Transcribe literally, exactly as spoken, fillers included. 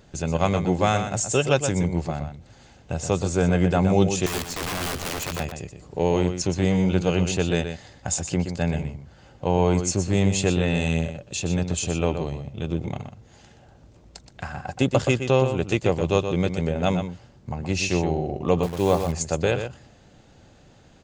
זה נורא מגוון, אז צריך להציג מגוון. לעשות איזה נגיד עמוד של הייטק, או עיצובים לדברים של עסקים קטנים, או עיצובים של, של נטו של לוגוי, לדוגמה. הטיפ הכי טוב לתיק עבודות באמת אם בן אדם מרגיש שהוא לא בטוח, מסתבך,